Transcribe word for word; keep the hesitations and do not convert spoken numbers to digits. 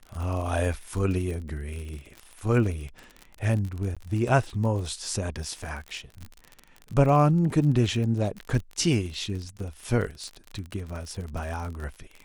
Oh, I fully agree, fully, and with the utmost satisfaction, but on condition that Katish is the first to give us her biography.